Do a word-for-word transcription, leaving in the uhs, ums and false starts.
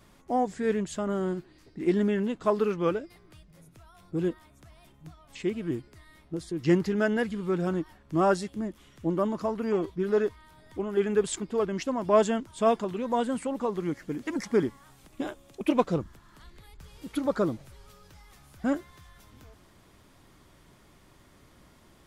Aferin sana. Bir elini elini kaldırır böyle. Böyle şey gibi, nasıl, centilmenler gibi böyle, hani nazik mi ondan mı kaldırıyor? Birileri onun elinde bir sıkıntı var demişti ama bazen sağa kaldırıyor, bazen solu kaldırıyor küpeli. Değil mi küpeli? Ya, otur bakalım. Otur bakalım. He?